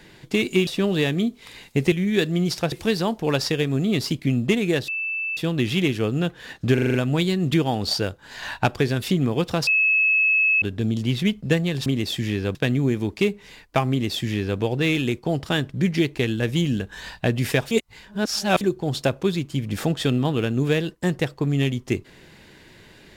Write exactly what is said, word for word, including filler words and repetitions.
et et amis est élu administrateur présent pour la cérémonie ainsi qu'une délégation des Gilets jaunes de la moyenne Durance. Après un film retraçant de deux mille dix-huit, Daniel parmi les sujets Pagnou évoqués, parmi les sujets abordés, les contraintes budgétaires la ville a dû faire face à le constat positif du fonctionnement de la nouvelle intercommunalité.